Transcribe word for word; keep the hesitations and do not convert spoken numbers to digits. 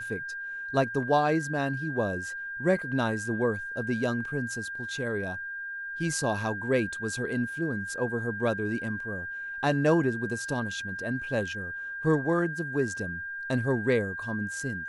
perfect. Like the wise man he was, recognized the worth of the young Princess Pulcheria. He saw how great was her influence over her brother the Emperor, and noted with astonishment and pleasure her words of wisdom and her rare common sense.